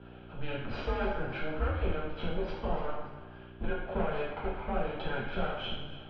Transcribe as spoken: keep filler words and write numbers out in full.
The experiments were working out through his farm in a quiet, proprietary fashion,